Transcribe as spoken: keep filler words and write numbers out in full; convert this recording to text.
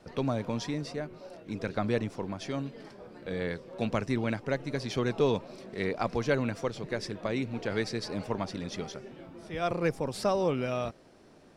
Toma de conciencia, intercambiar información, eh, compartir buenas prácticas y sobre todo eh, apoyar un esfuerzo que hace el país muchas veces en forma silenciosa. Se ha reforzado la